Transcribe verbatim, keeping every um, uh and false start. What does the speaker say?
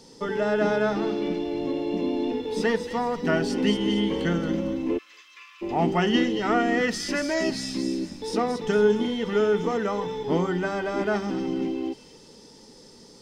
Oh là là là, c'est fantastique. Envoyer un S M S sans tenir le volant. Oh là là là.